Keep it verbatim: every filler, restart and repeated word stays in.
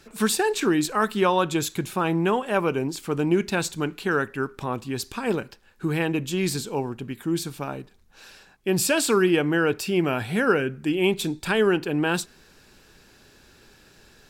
For centuries, archaeologists could find no evidence for the New Testament character Pontius Pilate, who handed Jesus over to be crucified. In Caesarea Maritima, Herod, the ancient tyrant and master